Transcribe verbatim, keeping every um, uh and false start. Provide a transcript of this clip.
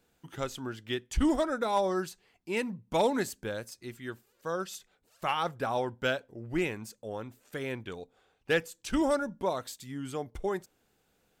Customers get two hundred dollars in bonus bets if your first five dollar bet wins on FanDuel. That's two hundred bucks to use on points.